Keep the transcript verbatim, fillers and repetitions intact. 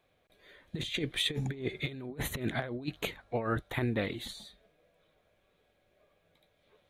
The ship should be in within a week or ten days.